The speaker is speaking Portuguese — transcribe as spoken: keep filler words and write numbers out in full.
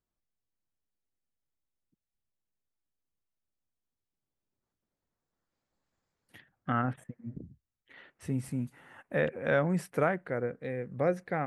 Ah, sim. Sim, sim. É, é um strike, cara. É, basicamente.